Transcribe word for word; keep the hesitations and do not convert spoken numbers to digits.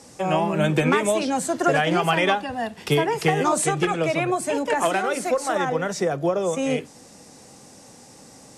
No, lo entendemos Maxi, nosotros de la misma manera que, ver. que, ¿Sabés, que, que nosotros queremos educación Ahora, ¿no hay sexual? forma de ponerse de acuerdo? Sí. Eh,